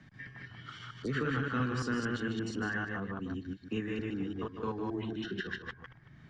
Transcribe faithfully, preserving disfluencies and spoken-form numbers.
Different accounts of Saint Jean's life have been given in the Doctor Who literature.